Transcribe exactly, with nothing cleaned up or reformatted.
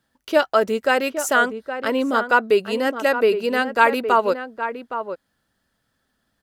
मुख्य अधिकारीक सांग आनी म्हाका बेगिनांतल्या बेगिना गाडी पावय